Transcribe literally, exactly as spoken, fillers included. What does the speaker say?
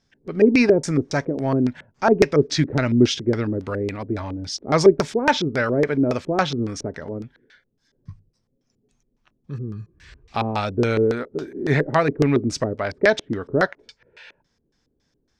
But maybe that's in the second one. I get those two kind of mushed together in my brain, I'll be honest. I was like, the Flash is there, right? But no, the Flash is in the second one. Mm-hmm. Uh, the Harley Quinn was inspired by a sketch. You were correct.